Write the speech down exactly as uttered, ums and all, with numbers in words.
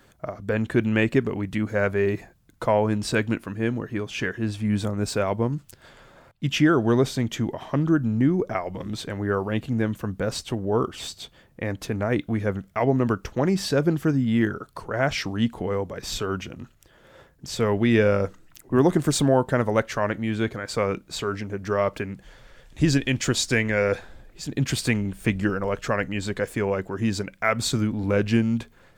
Uh, Ben couldn't make it, but we do have a call-in segment from him where he'll share his views on this album. Each year, we're listening to one hundred new albums, and we are ranking them from best to worst. And tonight, we have album number twenty-seven for the year, Crash Recoil by Surgeon. And so we uh, we were looking for some more kind of electronic music, and I saw Surgeon had dropped, and he's an interesting uh, he's an interesting figure in electronic music, I feel like, where he's an absolute legend